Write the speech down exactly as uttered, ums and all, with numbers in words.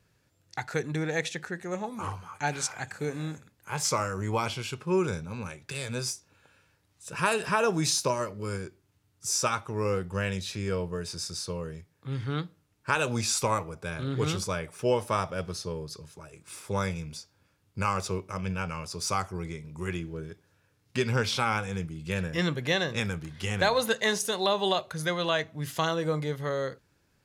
I couldn't do the extracurricular homework. Oh my I just, God. I couldn't. I started rewatching Shippuden. I'm like, damn, this. How how do we start with Sakura, Granny Chiyo versus Sasori? Mm-hmm. How did we start with that? Mm-hmm. Which was like four or five episodes of like flames. Naruto, I mean not Naruto, Sakura getting gritty with it. Getting her shine in the beginning. In the beginning. In the beginning. That was the instant level up because they were like, we finally gonna give her